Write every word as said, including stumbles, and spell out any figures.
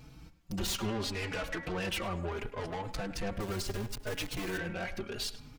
The school is named after Blanche Armwood, a longtime Tampa resident, educator, and activist.